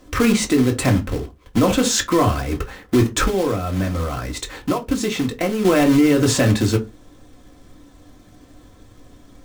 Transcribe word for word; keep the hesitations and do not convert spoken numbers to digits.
priest in the temple, not a scribe with Torah memorized, not positioned anywhere near the centers of